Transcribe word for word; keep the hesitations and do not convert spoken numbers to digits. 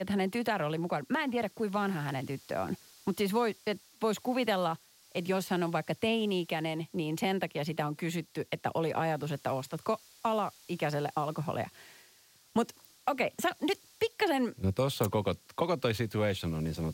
että hänen tytär oli mukana. Mä en tiedä, kuinka vanha hänen tyttö on. Mutta siis voi, voisi kuvitella, että jos hän on vaikka teini-ikäinen, niin sen takia sitä on kysytty, että oli ajatus, että ostatko alaikäiselle alkoholia. Mutta okei, okay, nyt pikkasen... No tuossa on koko, koko toi situation on niin sanottu